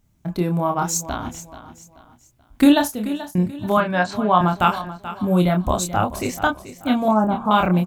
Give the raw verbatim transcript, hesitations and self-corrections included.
tyy mua vastaan. Kyllästymisen voi myös huomata muiden postauksista, ja mua aina harmittaa